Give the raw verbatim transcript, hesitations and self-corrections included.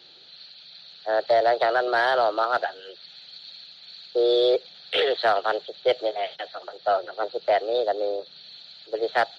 แต่หลังจากนั้นมาเรามาฮอดอันปีสองพันสิบเจ็ดนี่แหละสองพันสอง สองพันสิบแปดนี้ก็มีบริษัท